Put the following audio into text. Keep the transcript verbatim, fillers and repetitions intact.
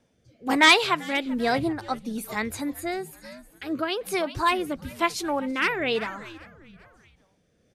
When I have read a million of these sentences, I'm going to apply as a professional narrator.